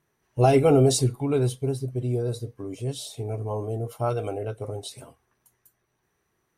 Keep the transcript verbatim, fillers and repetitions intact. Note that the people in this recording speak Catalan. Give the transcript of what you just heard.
L'aigua només circula després de períodes de pluges i normalment ho fa de manera torrencial.